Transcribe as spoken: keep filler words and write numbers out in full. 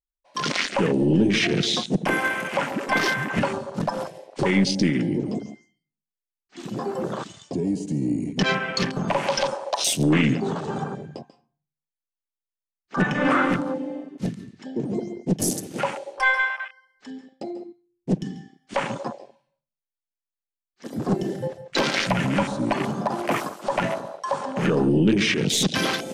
Delicious. Tasty. Tasty. Sweet. Delicious.